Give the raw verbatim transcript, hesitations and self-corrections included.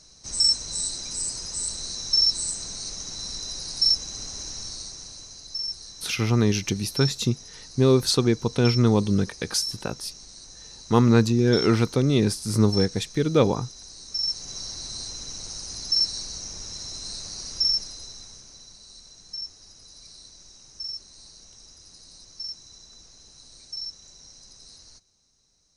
Strzeżonej rzeczywistości miały w sobie potężny ładunek ekscytacji. Mam nadzieję, że to nie jest znowu jakaś pierdoła.